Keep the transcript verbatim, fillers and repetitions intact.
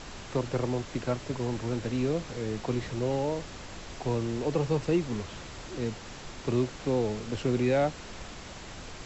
Doctor Ramón Picarte con Rubén Darío eh, colisionó con otros dos vehículos, eh, producto de su ebriedad.